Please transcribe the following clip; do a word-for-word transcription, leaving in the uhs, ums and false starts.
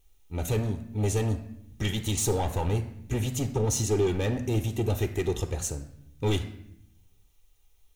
Ma famille, mes amis. Plus vite ils seront informés, plus vite ils pourront s'isoler eux-mêmes et éviter d'infecter d'autres personnes. Oui.